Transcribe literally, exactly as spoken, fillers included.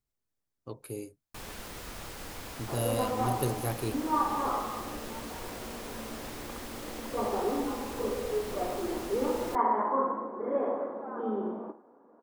اوكي. انت المركز بتاعك ايه؟ Para pun, red, y